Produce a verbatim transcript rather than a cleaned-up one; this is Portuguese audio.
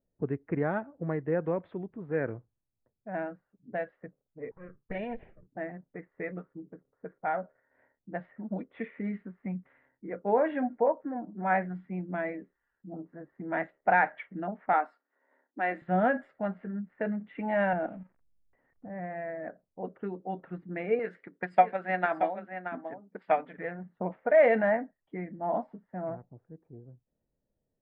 Poder criar uma ideia do absoluto zero. É, deve ser, eu penso, né, percebo assim, o que você fala, deve ser muito difícil, assim. E hoje um pouco mais, assim, mais, vamos dizer assim, mais prático, não fácil. Mas antes, quando você não, você não tinha é, outro, outros meios, que o pessoal fazia na mão, fazia na mão, o pessoal devia sofrer, né? Porque, nossa Senhora. Ah, com certeza.